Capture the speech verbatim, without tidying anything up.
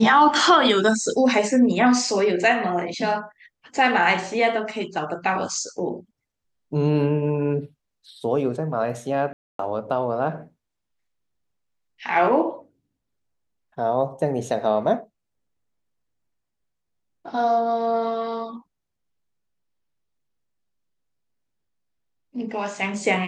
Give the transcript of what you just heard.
你要特有的食物，还是你要所有在马来西亚、在马来西亚都可以找得到的食物？嗯，所有在马来西亚找得到的啦。好，好，这样你想好了吗？呃，你给我想想